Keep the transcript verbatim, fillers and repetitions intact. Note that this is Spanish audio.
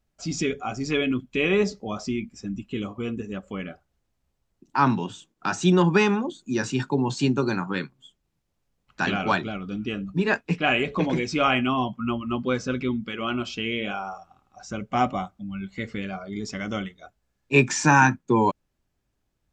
¿Así se, así se ven ustedes o así sentís que los ven desde afuera? Ambos. Así nos vemos y así es como siento que nos vemos. Tal Claro, cual. claro, te entiendo. Mira, es, Claro, y es es como que que decía, ay, no, no, no puede ser que un peruano llegue a, a ser papa como el jefe de la Iglesia Católica. exacto.